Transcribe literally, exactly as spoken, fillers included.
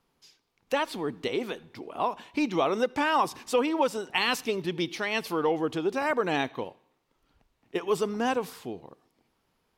That's where David dwelt. He dwelt in the palace. So he wasn't asking to be transferred over to the tabernacle. It was a metaphor.